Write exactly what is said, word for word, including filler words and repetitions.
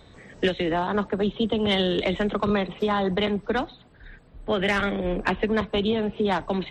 Los ciudadanos que visiten el, el centro comercial Brent Cross podrán hacer una experiencia como si